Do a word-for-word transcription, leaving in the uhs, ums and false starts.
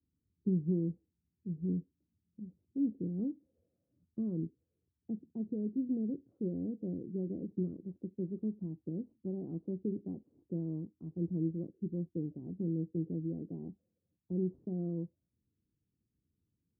Mhm. Mhm. Yes, thank you. Um, I, I feel like you've made it clear that yoga is not just a physical practice, but I also think that's still oftentimes what people think of when they think of yoga. And so